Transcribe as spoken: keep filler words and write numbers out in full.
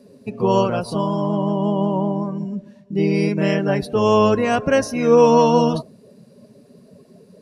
Mi corazón, dime la historia preciosa